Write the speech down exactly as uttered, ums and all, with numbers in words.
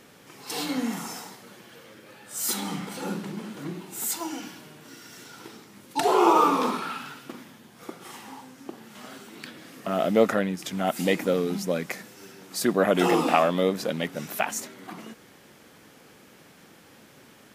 Uh, Amilcar needs to not make those like super Hadouken power moves and make them fast.